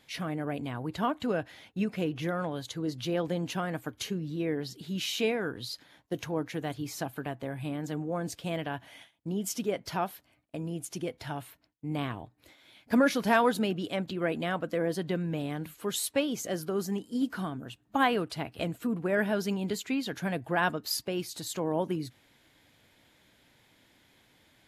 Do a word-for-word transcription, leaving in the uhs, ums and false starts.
China right now. We talked to a U K journalist who was jailed in China for two years. He shares the torture that he suffered at their hands and warns Canada needs to get tough and needs to get tough now. Commercial towers may be empty right now, but there is a demand for space as those in the e-commerce, biotech, and food warehousing industries are trying to grab up space to store all these